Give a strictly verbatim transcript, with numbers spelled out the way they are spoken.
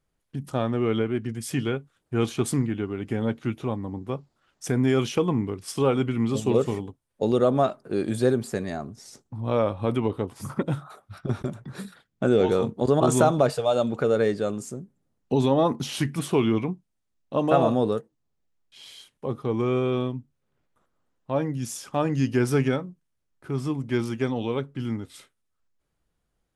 Bir tane böyle bir birisiyle yarışasım geliyor böyle genel kültür anlamında. Seninle yarışalım mı böyle? Sırayla birbirimize soru Olur. soralım. Olur ama e, üzerim seni yalnız. Ha, hadi bakalım. Hadi O bakalım. zaman, O zaman o zaman, sen başla madem bu kadar heyecanlısın. o zaman şıklı soruyorum. Tamam Ama olur. şş, bakalım hangisi, hangi gezegen kızıl gezegen olarak bilinir?